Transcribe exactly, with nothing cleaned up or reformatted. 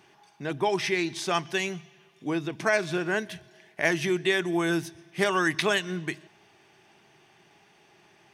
negotiate something with the president as you did with Hillary Clinton